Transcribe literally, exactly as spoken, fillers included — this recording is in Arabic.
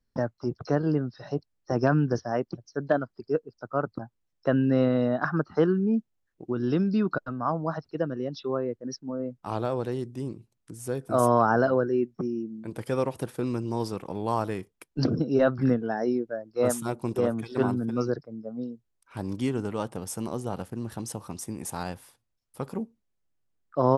انت بتتكلم في حتة جامدة ساعتها، تصدق انا افتكر افتكرتها. كان آه، احمد حلمي والليمبي، وكان معاهم واحد كده مليان شوية، كان اسمه ايه؟ علاء ولي الدين، ازاي اه، تنساه؟ علاء ولي الدين. انت كده رحت الفيلم الناظر، الله عليك. يا ابن اللعيبة، بس انا جامد كنت جامد، بتكلم عن فيلم فيلم الناظر كان جميل. هنجيله دلوقتي، بس انا قصدي على فيلم خمسة وخمسين اسعاف، فاكره؟ اه